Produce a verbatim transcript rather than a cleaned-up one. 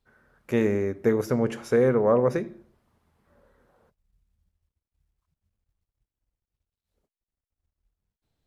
que te guste mucho hacer o algo así.